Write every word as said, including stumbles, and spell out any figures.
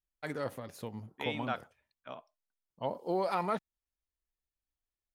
i alla fall som kommande. Ja. Ja, och annars